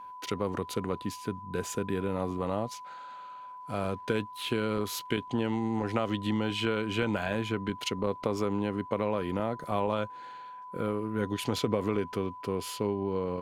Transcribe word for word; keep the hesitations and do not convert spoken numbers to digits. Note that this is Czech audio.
třeba v roce dva tisíce deset, jedenáct, dvanáct. Teď zpětně možná vidíme, že, že ne, že by třeba ta země vypadala jinak, ale jak už jsme se bavili, to, to jsou